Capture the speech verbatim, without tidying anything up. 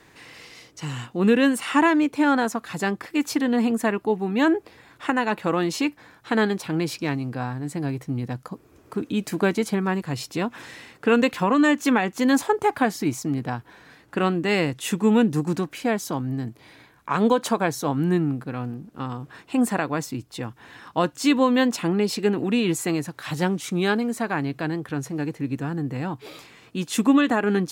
자, 오늘은 사람이 태어나서 가장 크게 치르는 행사를 꼽으면 하나가 결혼식, 하나는 장례식이 아닌가 하는 생각이 듭니다. 그, 그 이 두 가지 제일 많이 가시죠. 그런데 결혼할지 말지는 선택할 수 있습니다. 그런데 죽음은 누구도 피할 수 없는, 안 거쳐갈 수 없는 그런 어, 행사라고 할 수 있죠. 어찌 보면 장례식은 우리 일생에서 가장 중요한 행사가 아닐까 하는 그런 생각이 들기도 하는데요. 이 죽음을 다루는